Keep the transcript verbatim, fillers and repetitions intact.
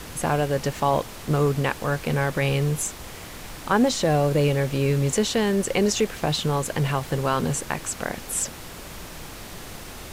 It's out of the default mode network in our brains. On the show, they interview musicians, industry professionals, and health and wellness experts.